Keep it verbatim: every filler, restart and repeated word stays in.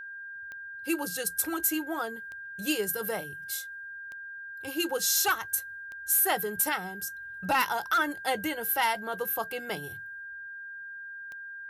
He was just twenty-one years of age. And he was shot seven times by an unidentified motherfucking man.